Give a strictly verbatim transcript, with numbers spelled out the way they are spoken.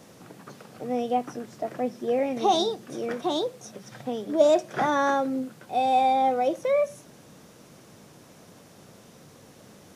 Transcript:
And then you got some stuff right here. And paint. Here. Paint. It's paint. With um, erasers.